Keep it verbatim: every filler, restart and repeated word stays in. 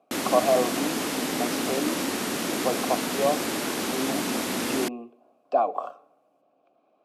Corhelgi, Maesllyn, Boicotio, Rhyw, Jin, Dawch.